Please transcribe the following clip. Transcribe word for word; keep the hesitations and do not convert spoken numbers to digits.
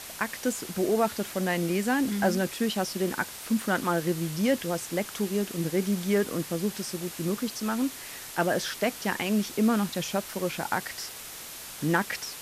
Aktes beobachtet von deinen Lesern. Mhm. Also natürlich hast du den Akt fünfhundert Mal revidiert, du hast lektoriert und redigiert und versucht, es so gut wie möglich zu machen. Aber es steckt ja eigentlich immer noch der schöpferische Akt nackt